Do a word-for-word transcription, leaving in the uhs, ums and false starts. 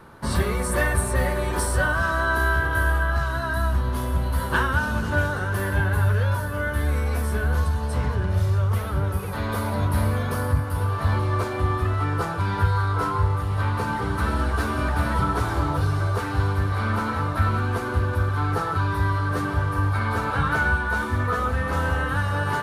Chase that setting sun. I'm running out of reasons to run. I'm running out.